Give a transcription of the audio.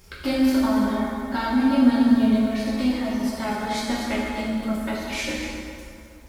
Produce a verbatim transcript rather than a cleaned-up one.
King's honor, Carnegie Mellon University has established the Fredkin Professorship.